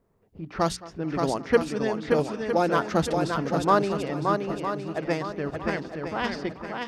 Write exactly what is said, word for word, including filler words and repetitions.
He trusts them to go on trips with him, so why not trust them with some of the money and money and advance their retirement? Classic.